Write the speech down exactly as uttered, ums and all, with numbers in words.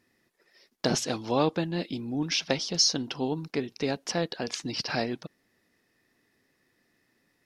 Das erworbene Immunschwäche-Syndrom gilt derzeit als nicht heilbar.